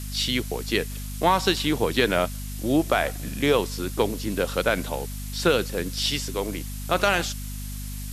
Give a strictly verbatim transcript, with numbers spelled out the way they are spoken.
七火箭。蛙式七火箭呢，五百六十公斤的核弹头射程七十公里。那当然。